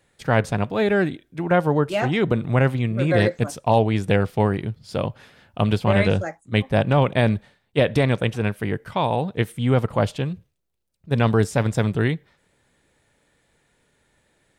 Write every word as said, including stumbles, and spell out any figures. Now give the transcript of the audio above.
Scribe sign up later, whatever works yep. for you, but whenever you need it, flexible. It's always there for you. So I um, just wanted very to flexible. Make that note. And yeah, Daniel, thanks again for your call. If you have a question, the number is seven seven three